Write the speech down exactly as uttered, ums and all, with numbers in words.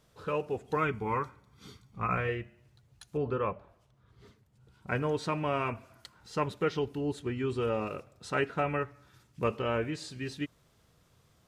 help of pry bar, I pulled it up. I know some uh, some special tools we use a side hammer, but uh, this this